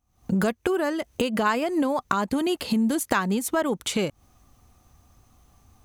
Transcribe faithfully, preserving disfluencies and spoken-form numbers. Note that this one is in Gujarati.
ગટ્ટુરલ એ ગાયનનું આધુનિક હિન્દુસ્તાની સ્વરૂપ છે.